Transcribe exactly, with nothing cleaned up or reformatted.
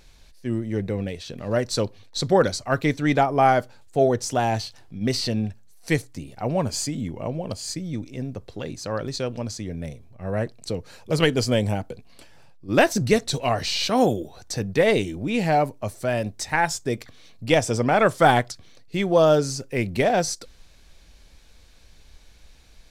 through your donation. All right. So support us. R K three dot live forward slash mission fifty. I want to see you. I want to see you in the place, or at least I want to see your name. All right. So let's make this thing happen. Let's get to our show today. We have a fantastic guest. As a matter of fact, he was a guest